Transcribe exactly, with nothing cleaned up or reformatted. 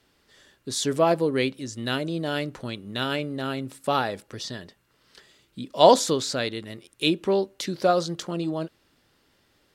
The survival rate is ninety-nine point nine nine five percent. He also cited an April two thousand twenty-one